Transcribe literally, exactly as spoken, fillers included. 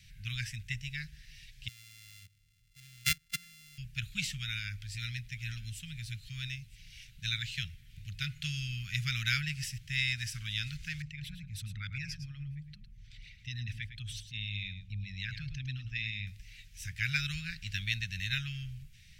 drogas sintéticas que perjuicio para principalmente quienes lo consumen, que son jóvenes de la región. Por tanto, es valorable que se esté desarrollando estas investigaciones, que son rápidas, como lo hemos visto, tienen efectos eh, inmediatos en términos de sacar la droga y también detener a los,